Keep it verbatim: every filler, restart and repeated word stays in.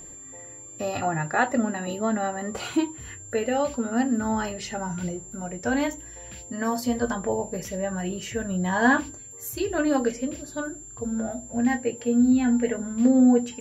Eh, bueno, acá tengo un amigo nuevamente, pero como ven no hay ya más moretones. No siento tampoco que se vea amarillo ni nada. Sí, lo único que siento son como una pequeña, pero muy chiquita